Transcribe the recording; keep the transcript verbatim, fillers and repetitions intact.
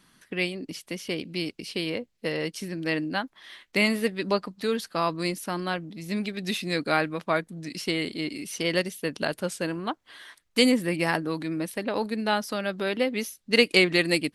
Gray'in işte şey bir şeyi e, çizimlerinden. Denize bir bakıp diyoruz ki, "Aa, bu insanlar bizim gibi düşünüyor galiba, farklı dü- şey e, şeyler istediler, tasarımlar." Deniz de geldi o gün mesela. O günden sonra böyle biz direkt evlerine gittik.